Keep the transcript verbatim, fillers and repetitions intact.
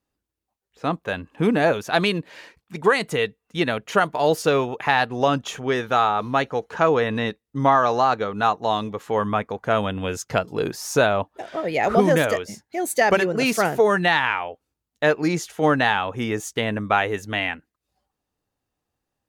Something. Who knows? I mean, granted, you know, Trump also had lunch with uh, Michael Cohen at Mar-a-Lago not long before Michael Cohen was cut loose. So, oh yeah, well, who he'll knows? St- he'll stab but you in the front. But at least for now, at least for now, he is standing by his man.